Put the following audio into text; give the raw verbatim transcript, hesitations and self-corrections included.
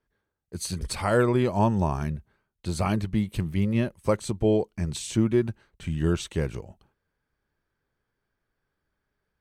It's entirely online, designed to be convenient, flexible, and suited to your schedule.